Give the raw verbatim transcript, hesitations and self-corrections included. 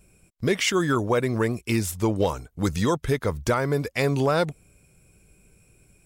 Make sure your wedding ring is the one with your pick of diamond and lab.